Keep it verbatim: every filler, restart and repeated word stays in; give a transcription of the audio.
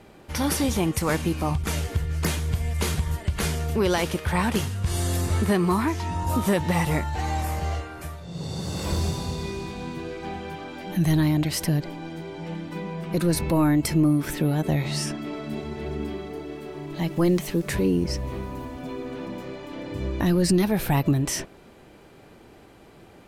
closely linked to our people. We like it crowdy. The more, the better. And then I understood. It was born to move through others, like wind through trees. I was never fragments.